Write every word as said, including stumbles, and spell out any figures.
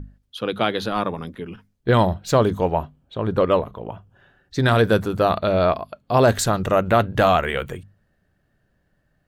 se oli kaiken sen arvoinen kyllä. Joo, se oli kova. Se oli todella kova. Siinä oli tätä uh, Aleksandra Daddario.